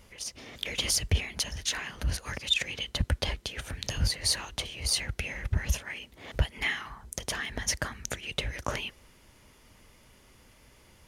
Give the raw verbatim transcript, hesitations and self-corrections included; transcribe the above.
Your disappearance of the child was orchestrated to protect you from those who sought to usurp your birthright, but now the time has come for you to reclaim